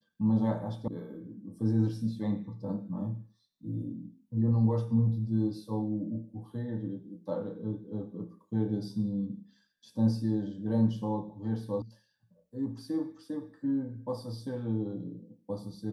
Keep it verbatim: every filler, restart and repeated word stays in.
mas a- acho que eh, fazer exercício é importante, não é? E eu não gosto muito de só o, o correr, estar a, a- a percorrer assim distâncias grandes só a correr só. Eu percebo, percebo que possa ser, possa ser